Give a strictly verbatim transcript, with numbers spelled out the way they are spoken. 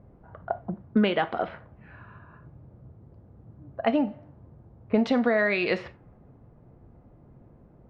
made up of? I think contemporary is